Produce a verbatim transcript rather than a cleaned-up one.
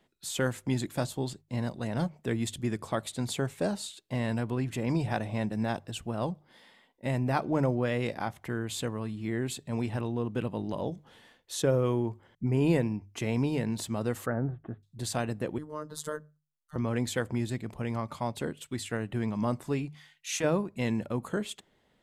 surf music festivals in Atlanta. There used to be the Clarkston Surf Fest, and I believe Jamie had a hand in that as well. And that went away after several years, and we had a little bit of a lull. So me and Jamie and some other friends decided that we wanted to start promoting surf music and putting on concerts. We started doing a monthly show in Oakhurst.